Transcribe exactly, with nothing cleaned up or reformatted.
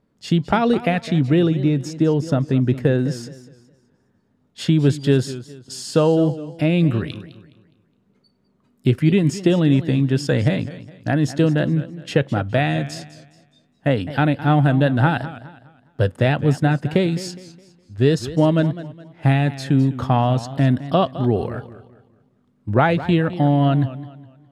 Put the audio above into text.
She probably actually really did steal something because she was just so angry. If you didn't steal anything, just say, hey, I didn't steal nothing. Check my bags. Hey, I don't, I don't have nothing to hide. But that was not the case. This woman had to cause an uproar right here on